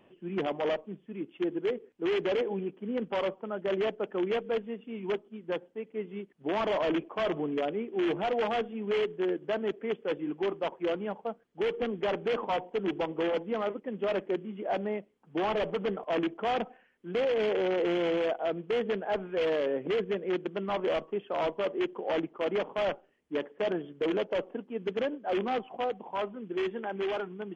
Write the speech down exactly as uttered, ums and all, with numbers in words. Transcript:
سووری هەموڵاتین سووری چێ دەبێت لەوەی دەرێ و یەکینین پاراستنا گەلیات بەکەویەت بەجێژی وەکی دەستپێکێژی بۆوان ڕەئالی کار بوونیانی و هەروەهاژی وێ دەمێ پێشتاژی لە گۆر داخوایانیان خۆ گوتن گەربێ خواستن و بەنگەوازی ئەمە بکن جارێکە دیژی ئەمێ بۆوان ڕە ببن ئالیکار لێ بێزن ئەv هێزن ئێ دبن ناوی ئارتێشە ئازاد ئێ کە ئالیکاریە خۆ یەکسەر دەولەتا تورکیە دەگرن ئەو ناز خۆ دخوازن دبێژن ئەمێ وەرن